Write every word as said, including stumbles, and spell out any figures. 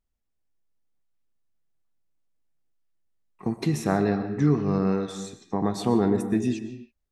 Ok, ça a l'air dur, euh, cette formation en anesthésie.